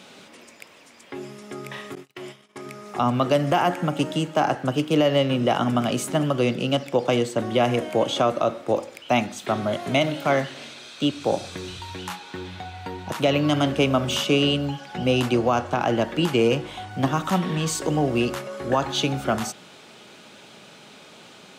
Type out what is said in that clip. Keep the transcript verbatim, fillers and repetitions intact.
Uh, maganda at makikita at makikilala nila ang mga islang Magayon. Ingat po kayo sa biyahe po. Shout out po. Thanks from Mencar Tipo. At galing naman kay Ma'am Shane May Diwata Alapide, nakakamiss umuwi watching from